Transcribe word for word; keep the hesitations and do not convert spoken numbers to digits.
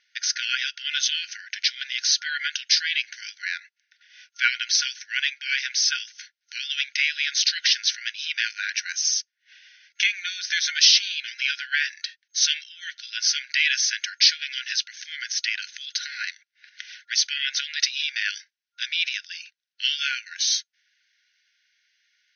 Sky up on his offer to join the experimental training program. Found himself running by himself, following daily instructions from an email address. King knows there's a machine on the other end, some oracle at some data center chewing on his performance data full time. Responds only to email, immediately, all hours.